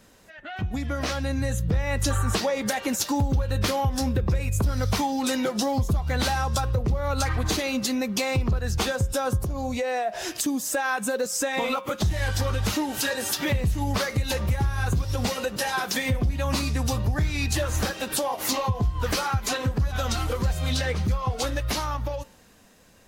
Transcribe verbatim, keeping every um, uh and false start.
We've been running this band since way back in school, where the dorm room debates turn to cool in the rooms, talking loud about the world like we're changing the game, but it's just us two, yeah, two sides of the same. Pull up a chair for the truth, let it spin. Two regular guys with the world to dive in. We don't need to agree, just let the talk flow. The vibes and the rhythm, the rest we let go. When the convo